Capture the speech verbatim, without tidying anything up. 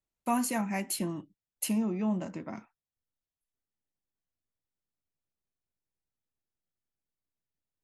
方向还挺挺有用的，对吧？